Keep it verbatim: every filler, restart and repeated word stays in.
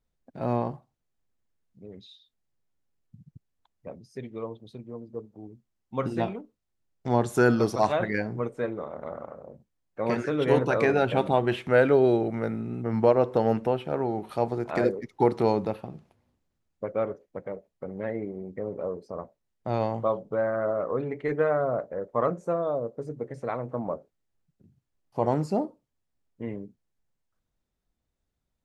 اه. ماشي. لا مش سيرجيو راموس، مش سيرجيو راموس جاب جول. لا، مارسيلو. مارسيلو صح كارفاخال، جامد. مارسيلو آه. كان كانت مارسيلو جامد شوطة قوي كده، كان. شاطها بشماله من من بره ال تمنتاشر، وخبطت كده في ايوه ايد كورتوا ودخلت. افتكرت افتكرت كان نهائي جامد قوي بصراحه. اه. طب آه، قول لي كده. آه، فرنسا فازت بكأس العالم كام مرة؟ فرنسا. امم